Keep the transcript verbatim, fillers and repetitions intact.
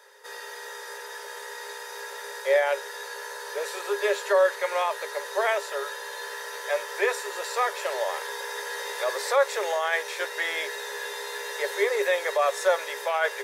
And this is the discharge coming off the compressor, and this is the suction line. Now the suction line should be, if anything, about seventy-five degrees.